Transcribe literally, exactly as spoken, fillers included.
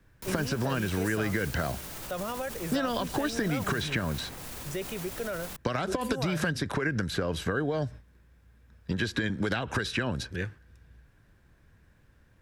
Offensive line is really good, pal. You know, of course they need Chris Jones. But I thought the defense acquitted themselves very well. And just in, without Chris Jones. Yeah.